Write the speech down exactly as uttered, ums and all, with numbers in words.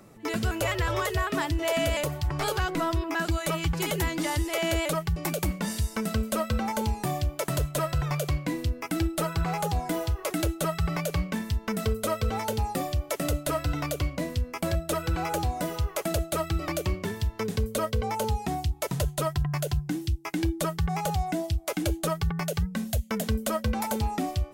Nikungena mwana mane uba bomba guichi nanjane